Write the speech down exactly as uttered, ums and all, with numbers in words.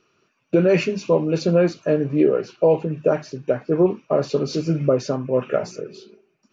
Donations from listeners and viewers, often tax-deductible, are solicited by some broadcasters.